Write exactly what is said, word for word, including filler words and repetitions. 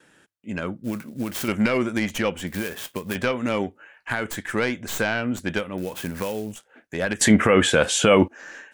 you know, would, would sort of know that these jobs exist, but they don't know how to create the sounds. They don't know what's involved, the editing process. So